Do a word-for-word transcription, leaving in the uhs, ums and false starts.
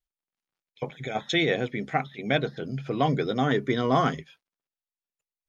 Doctor Garcia has been practicing medicine for longer than I have been alive.